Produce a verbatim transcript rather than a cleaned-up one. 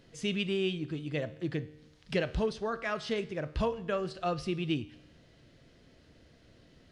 C B D, you could you get a, you could get a post-workout shake to get a potent dose of C B D.